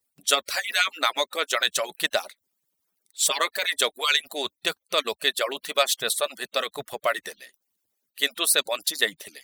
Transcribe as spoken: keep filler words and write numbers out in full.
ଜଥାଇରାମ ନାମକ ଜଣେ ଚୌକିଦାର ସରକାରୀ ଜଗୁଆଳୀଙ୍କୁ ଉତ୍ତ୍ୟକ୍ତ ଲୋକେ ଜଳୁଥିବା ଷ୍ଟେସନ ଭିତରକୁ ଫୋପାଡ଼ି ଦେଲେ, କିନ୍ତୁ ସେ ବଞ୍ଚି ଯାଇଥିଲେ।